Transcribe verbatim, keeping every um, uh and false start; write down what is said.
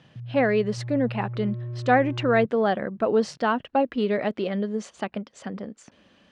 Harry, the schooner captain, started to write the letter, but was stopped by Peter at the end of the second sentence.